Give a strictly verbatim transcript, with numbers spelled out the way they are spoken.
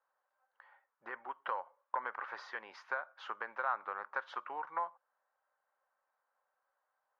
Debuttò come professionista subentrando nel terzo turno